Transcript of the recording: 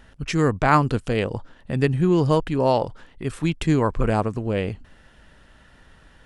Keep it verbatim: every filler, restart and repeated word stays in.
but you are bound to fail, and then who will help you all if we too are put out of the way?